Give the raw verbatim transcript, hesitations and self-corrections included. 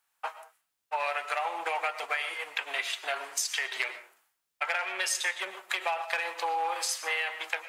और ग्राउंड होगा Dubai international stadium. अगर हम स्टेडियम की बात करें तो इसमें अभी तक